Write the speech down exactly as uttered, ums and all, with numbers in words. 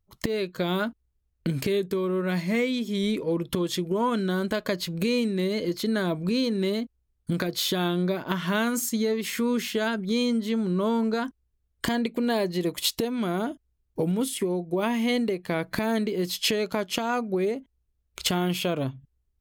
kuteeka nketorora haihi orutookye rwona ntakakibwine eki nabwine nkakishanga ahansi y'ebishusha byingi munonga kandi kunagire kukitema omusyo gwahendeka kandi ekicweka kyagwe kyanshara.